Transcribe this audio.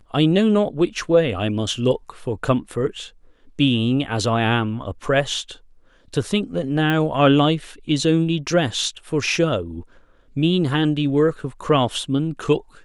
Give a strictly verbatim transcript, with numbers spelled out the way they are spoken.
I know not which way I must look for comfort, being as I am oppressed. To think that now our life is only dressed for show, mean handiwork of craftsman, cook,